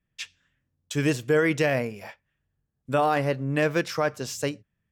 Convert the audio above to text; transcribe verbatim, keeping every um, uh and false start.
to this very day that I had never tried to sate